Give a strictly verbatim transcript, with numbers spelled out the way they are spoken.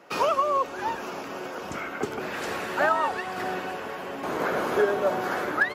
哎呦！天哪！